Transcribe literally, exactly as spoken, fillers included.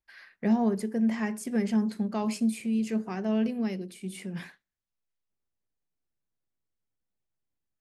然后我就跟他基本上从高新区一直滑到了另外一个区去了。